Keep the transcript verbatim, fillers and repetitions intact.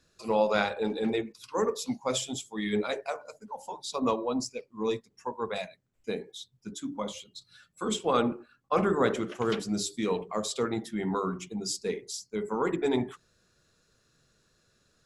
and all that, and, and they've thrown up some questions for you. And I, I think I'll focus on the ones that relate to programmatic things, the two questions. First one, undergraduate programs in this field are starting to emerge in the States. They've already been in